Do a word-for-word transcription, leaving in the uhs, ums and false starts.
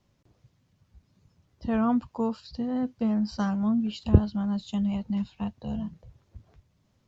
ترامپ گفته بن سلمان بیشتر از من از جنایت نفرت دارد.